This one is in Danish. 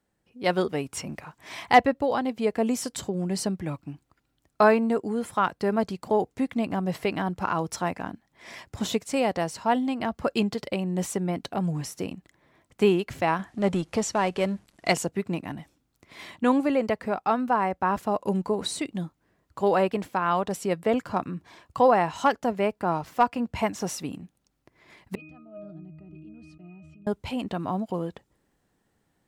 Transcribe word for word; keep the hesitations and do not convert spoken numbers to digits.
Jeg ved, hvad I tænker. At beboerne virker lige så truende som blokken. Øjnene udefra dømmer de grå bygninger med fingeren på aftrækkeren. Projekterer deres holdninger på intetanende cement og mursten. Det er ikke fair, når de ikke kan svare igen, altså bygningerne. Nogle vil endda køre omveje bare for at undgå synet. Grå er ikke en farve, der siger velkommen. Grå er hold dig væk og fucking pansersvin. Vintermånederne gør det endnu sværere at sige noget pænt om området.